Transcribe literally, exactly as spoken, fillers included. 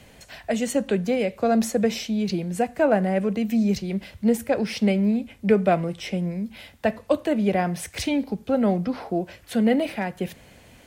A že se to děje, kolem sebe šířím, zakalené vody vířím, dneska už není doba mlčení, tak otevírám skříňku plnou duchu, co nenechá tě v